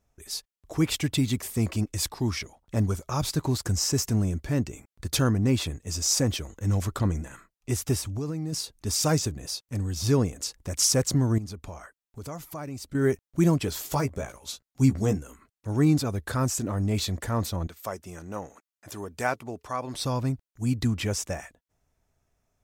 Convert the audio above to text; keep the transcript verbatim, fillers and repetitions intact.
Quick strategic thinking is crucial, and with obstacles consistently impending, determination is essential in overcoming them. It's this willingness, decisiveness, and resilience that sets Marines apart. With our fighting spirit, we don't just fight battles, we win them. Marines are the constant our nation counts on to fight the unknown, and through adaptable problem solving, we do just that.